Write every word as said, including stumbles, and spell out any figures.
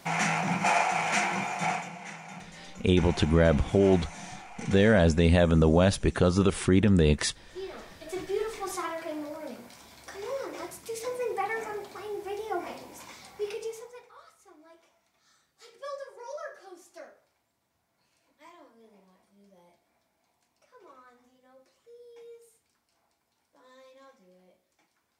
able to grab hold there as they have in the West because of the freedom they experience. You know, it's a beautiful Saturday morning. Come on, let's do something better than playing video games. We could do something awesome, like, like build a roller coaster. I don't really want to do that. Come on, Dino, please. Fine, I'll do it.